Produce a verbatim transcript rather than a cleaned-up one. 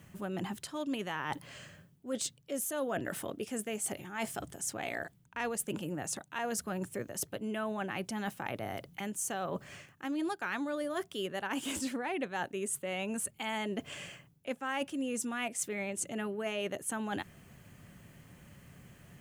Women have told me that, which is so wonderful because they said, I felt this way, or I was thinking this, or I was going through this, but no one identified it. And so, I mean, look, I'm really lucky that I get to write about these things. And if I can use my experience in a way that someone